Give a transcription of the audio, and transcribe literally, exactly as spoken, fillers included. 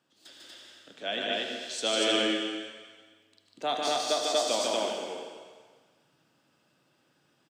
Okay, so that, that, that's that starting point.